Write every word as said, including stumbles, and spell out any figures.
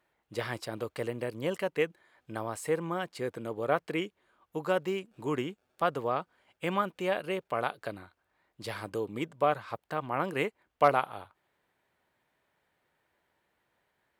ᱡᱟᱦᱟᱸᱭ ᱪᱟᱸᱫᱚ ᱠᱮᱞᱮᱱᱰᱟᱨ ᱧᱮᱞ ᱠᱟᱛᱮᱫ ᱱᱟᱣᱟ ᱥᱮᱨᱢᱟ, ᱪᱟᱹᱛ ᱱᱚᱵᱚᱨᱟᱛᱨᱤ, ᱩᱜᱟᱫᱤ, ᱜᱩᱲᱤ ᱯᱟᱫᱽᱣᱟ ᱮᱢᱟᱱ ᱛᱮᱭᱟᱜ ᱨᱮ ᱯᱟᱲᱟᱜ ᱠᱟᱱᱟ, ᱡᱟᱦᱟᱸ ᱫᱚ ᱢᱤᱫ ᱵᱟᱨ ᱦᱟᱯᱛᱟ ᱢᱟᱲᱟᱝ ᱨᱮ ᱯᱟᱲᱟᱜᱼᱟ ᱾